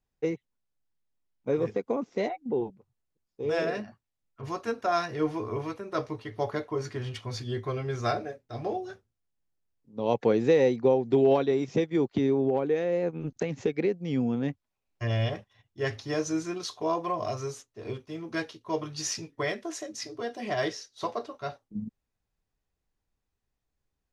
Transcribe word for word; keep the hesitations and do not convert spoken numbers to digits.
Ei, mas você consegue, bobo. Você... É, eu vou tentar, eu vou, eu vou tentar, porque qualquer coisa que a gente conseguir economizar, né? Tá bom, né? Não, pois é, igual do óleo aí, você viu que o óleo é, não tem segredo nenhum, né? É, e aqui às vezes eles cobram, às vezes eu tenho lugar que cobra de cinquenta a cento e cinquenta reais só para trocar.